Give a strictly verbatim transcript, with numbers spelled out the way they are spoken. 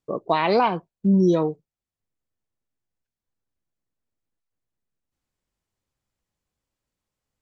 quá là nhiều.